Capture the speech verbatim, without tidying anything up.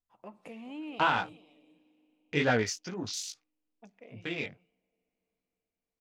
A, Okey. el avestruz. Okey. B,